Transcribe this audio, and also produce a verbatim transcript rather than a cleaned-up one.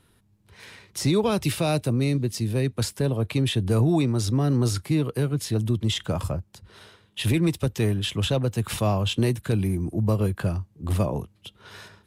ציור העטיפה התמים בצבעי פסטל רכים שדהו עם הזמן מזכיר ארץ ילדות נשכחת. שביל מתפתל, שלושה בתי כפר, שני דקלים וברקע גבעות.